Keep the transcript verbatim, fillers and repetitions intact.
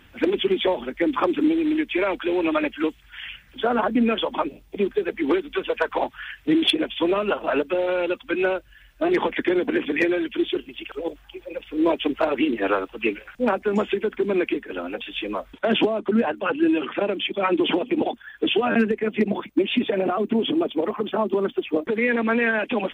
ثم سوليسيون اخرى كانت خمسه من من التيران وكلونا معنا فلوس ان شاء الله غادي نرجعوا بخمسه ثلاثه بيوات وثلاثه اتاكون اللي مشينا في الصونال على بالك قبلنا راني قلت لك انا بالنسبه لي انا الفريسور فيزيك كيف نفس الماتش نتاع غينيا راه قديم حتى الماتشات كملنا كيك نفس الشيء ما سواء كل واحد بعد الخساره مشي عنده سواء في مخ سواء انا ذاك في مخي ما نمشيش انا نعاود نوصل الماتش مره اخرى باش نعاود نفس السواء انا معناها